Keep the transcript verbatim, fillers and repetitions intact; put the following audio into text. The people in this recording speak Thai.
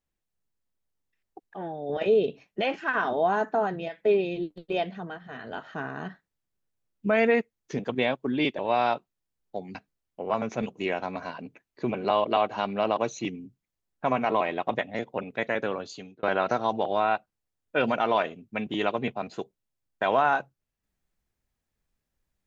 โอ้ยได้ข่าวว่าตอนเนี้ยไปเรียนทำอาหารเหรอคะไม่ได้ถึงกับเรียนกับคุณลี่แต่ว่าผมผมว่ามันสนุกดีอะทำอาหารคือเหมือนเราเราทำแล้วเราก็ชิมถ้ามันอร่อยเราก็แบ่งให้คนใกล้ๆตัวเราชิมด้วยแล้วถ้าเขาบอกว่าเออมันอร่อยมันดีเราก็มีความสุขแต่ว่า